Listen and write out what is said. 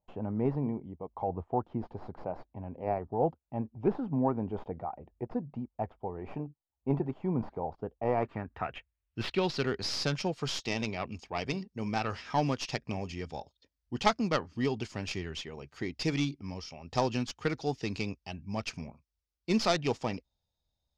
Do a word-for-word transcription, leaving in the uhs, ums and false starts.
an amazing new ebook called The Four Keys to Success in an A I World, and this is more than just a guide. It's a deep exploration into the human skills that A I can't touch. The skills that are essential for standing out and thriving, no matter how much technology evolves. We're talking about real differentiators here, like creativity, emotional intelligence, critical thinking, and much more. Inside, you'll find